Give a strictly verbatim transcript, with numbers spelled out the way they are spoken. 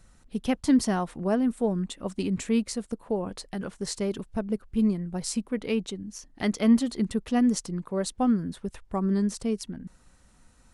He kept himself well informed of the intrigues of the court and of the state of public opinion by secret agents, and entered into clandestine correspondence with prominent statesmen.